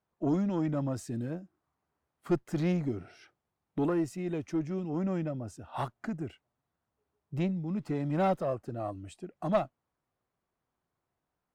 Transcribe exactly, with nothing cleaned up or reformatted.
oyun oynamasını fıtri görür. Dolayısıyla çocuğun oyun oynaması hakkıdır. Din bunu teminat altına almıştır. Ama